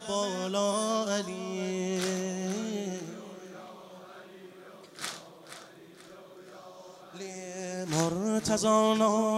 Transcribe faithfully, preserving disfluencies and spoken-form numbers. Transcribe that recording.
بالا علی مرتضی